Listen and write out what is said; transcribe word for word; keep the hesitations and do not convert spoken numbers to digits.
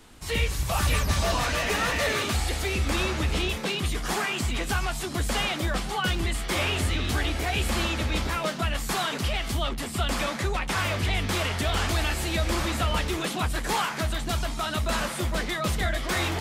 She's fucking funny! Defeat me with heat beams, you're crazy! Cause I'm a Super Saiyan, you're a flying Miss Daisy! You're pretty pasty to be powered by the sun! You can't float to Son Goku, I Kaio can't get it done! When I see your movies, all I do is watch the clock! Cause there's nothing fun about a superhero scared of green!